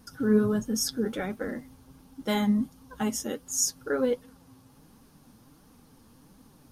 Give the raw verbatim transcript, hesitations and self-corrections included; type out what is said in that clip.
screw with a screwdriver. Then I said, "Screw it."